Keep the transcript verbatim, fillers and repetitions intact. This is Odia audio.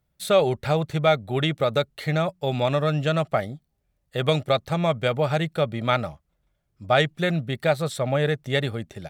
ହସ ଉଠାଉଥିବା ଗୁଡ଼ି ପ୍ରଦକ୍ଷିଣ ଓ ମନୋରଞ୍ଜନ ପାଇଁ ଏବଂ ପ୍ରଥମ ବ୍ୟବହାରିକ ବିମାନ ବାଇପ୍ଳେନ୍ ବିକାଶ ସମୟରେ ତିଆରି ହୋଇଥିଲା ।